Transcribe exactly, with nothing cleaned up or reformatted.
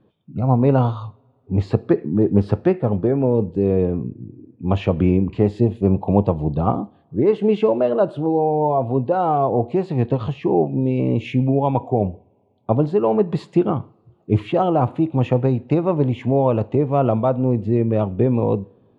ים המלח מספק, מספק הרבה מאוד משאבים, כסף ומקומות עבודה, ויש מי שאומר לעצמו עבודה או כסף יותר חשוב משימור המקום. אבל זה לא עומד בסתירה. אפשר להפיק משאבי טבע ולשמור על הטבע, למדנו את זה מהרבה מאוד